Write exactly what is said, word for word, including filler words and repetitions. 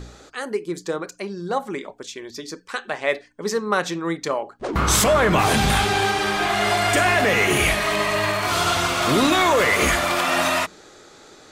And it gives Dermot a lovely opportunity to pat the head of his imaginary dog. Simon! Danny! Louis!